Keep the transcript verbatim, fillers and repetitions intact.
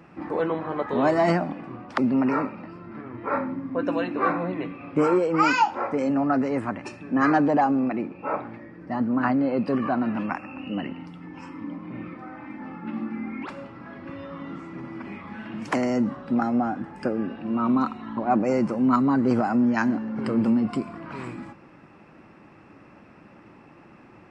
Kung anong mga natuloy? Wala yun. Ito maliit. Kung ito maliit, ito mo himi? Tiyo imi. Tiyo inuna da ifade. Nanadara ang maliit. Tiyan mahanya ito rin tanong na maliit. Eh, mama, to, mama, kung apa itu mama di ba am yang to dumiti.